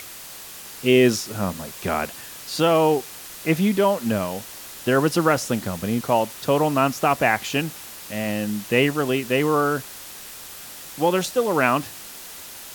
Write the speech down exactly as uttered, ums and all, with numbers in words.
is, oh my God. So if you don't know, there was a wrestling company called Total Nonstop Action, and they really, they were, well, they're still around.